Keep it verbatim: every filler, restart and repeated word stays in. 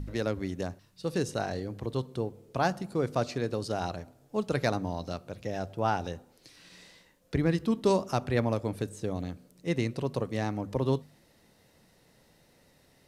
Via la guida. Soffiastai è un prodotto pratico e facile da usare, oltre che alla moda, perché è attuale. Prima di tutto apriamo la confezione e dentro troviamo il prodotto